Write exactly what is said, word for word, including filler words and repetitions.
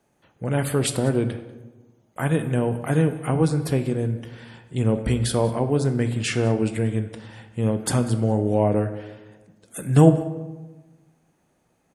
When I first started, I didn't know, I didn't, I wasn't taking in, you know, pink salt. I wasn't making sure I was drinking, you know, tons more water. No,